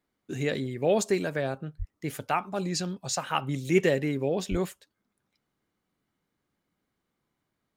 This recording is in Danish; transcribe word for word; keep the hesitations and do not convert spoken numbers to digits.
her i vores del af verden, det fordamper ligesom, og så har vi lidt af det i vores luft.